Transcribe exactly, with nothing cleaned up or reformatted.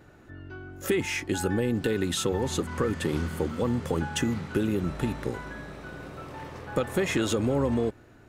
Fish is the main daily source of protein for one point two billion people. But fishes are more and more